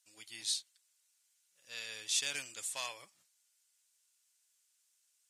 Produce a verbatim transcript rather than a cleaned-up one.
which is uh, sharing the power